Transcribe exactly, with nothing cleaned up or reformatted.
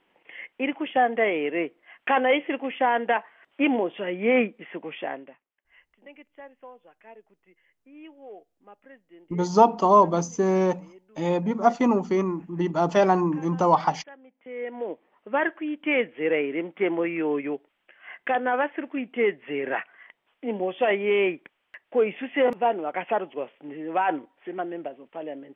iri kushanda here? Kana isiri kushanda, imhosva yei isiri kushanda? Tinenge ticharisawo zvakare kuti iwo mapresident بالضبط اه بس آه بيبقى فين وفين بيبقى فعلا انت وحشت mitemo vari kuiteedzera here mitemo iyoyo? Kana vasiri kuiteedzera, imhosva yei? Ko isu sevanhu vakasarudzwa nevanhu sema members of parliament